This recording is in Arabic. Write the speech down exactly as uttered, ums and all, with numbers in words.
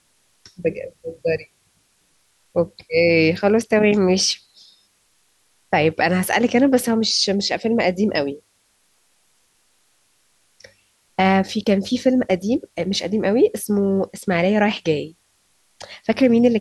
بتهزري؟ اوكي خلاص تمام ماشي. طيب انا هسألك انا، بس هو مش مش فيلم قديم قوي. آه في كان في فيلم قديم، آه، مش قديم قوي، اسمه اسماعيلية رايح جاي. فاكرة مين اللي